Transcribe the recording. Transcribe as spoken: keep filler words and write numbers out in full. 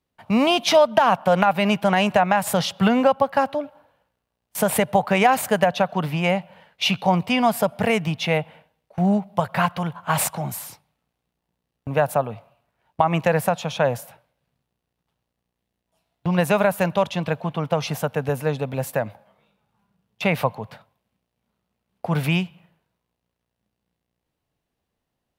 niciodată n-a venit înaintea mea să-și plângă păcatul, să se pocăiască de acea curvie și continuă să predice cu păcatul ascuns în viața lui. M-am interesat și așa este. Dumnezeu vrea să te întorci în trecutul tău și să te dezlegi de blestem. Ce ai făcut? Curvii?